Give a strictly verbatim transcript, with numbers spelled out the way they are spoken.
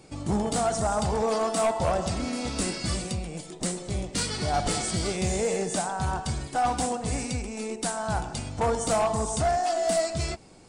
O nosso amor não pode ter fim, ter fim. Minha princesa, tão bonita, pois só você que